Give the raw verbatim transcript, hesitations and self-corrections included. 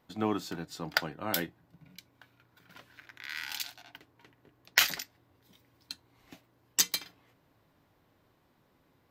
Just notice it at some point. All right.